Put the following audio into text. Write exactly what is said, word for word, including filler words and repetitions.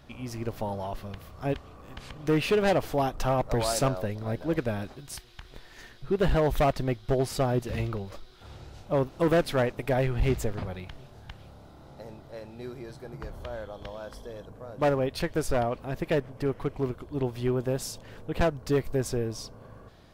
easy to fall off of. I, they should have had a flat top or oh, something. Know, like, look at that. It's who the hell thought to make both sides angled? Oh, oh, that's right. The guy who hates everybody. And and knew he was going to get fired on the last day of the project. By the way, check this out. I think I'd do a quick little, little view of this. Look how dick this is.